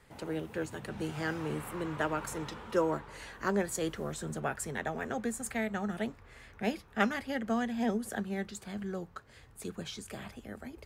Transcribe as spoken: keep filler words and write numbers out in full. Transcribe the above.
to realtors that could be handmaids when that walks into the door. I'm going to say to her as soon as I walks in, I don't want no business card, no nothing, right? I'm not here to buy the house. I'm here just to have a look, see what she's got here, right?